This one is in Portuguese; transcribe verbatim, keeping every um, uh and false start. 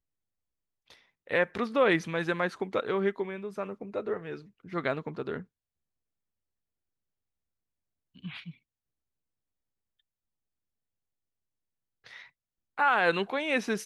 É pros dois, mas é mais computa... eu recomendo usar no computador mesmo, jogar no computador. Ah, eu não conheço